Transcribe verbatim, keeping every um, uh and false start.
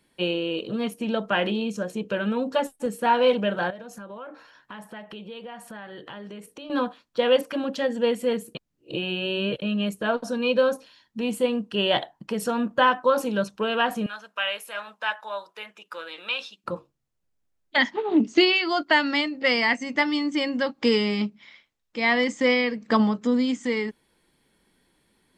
eh, un estilo París o así, pero nunca se sabe el verdadero sabor hasta que llegas al, al destino. Ya ves que muchas veces eh, en Estados Unidos dicen que, que son tacos y los pruebas y no se parece a un taco auténtico de México. Sí, justamente, así también siento que, que ha de ser, como tú dices.